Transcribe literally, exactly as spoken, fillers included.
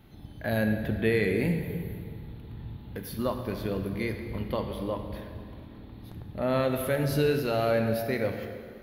And today it's locked as well. The gate on top is locked. Uh, the fences are in a state of